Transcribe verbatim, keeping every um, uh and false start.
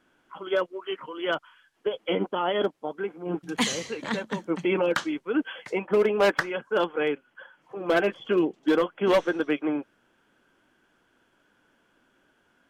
Khuliya, muh ki khuliya. The entire public means this time, except for fifteen odd people, including my three other friends, who managed to, you know, queue up in the beginning.